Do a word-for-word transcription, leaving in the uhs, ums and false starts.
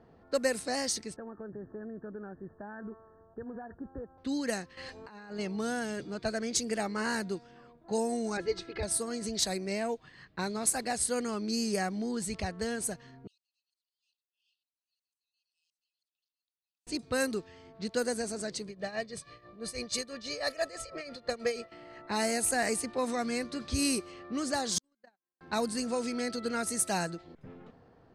Oktoberfest que estão acontecendo em todo o nosso estado. Temos a arquitetura alemã, notadamente em Gramado, com as edificações em Chaimel, a nossa gastronomia, a música, a dança, participando de todas essas atividades, no sentido de agradecimento também a, essa, a esse povoamento que nos ajuda ao desenvolvimento do nosso estado.